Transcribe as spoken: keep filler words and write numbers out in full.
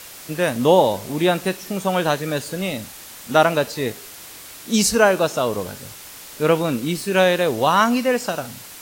근데 너 우리한테 충성을 다짐했으니 나랑 같이 이스라엘과 싸우러 가자. 여러분, 이스라엘의 왕이 될 사람,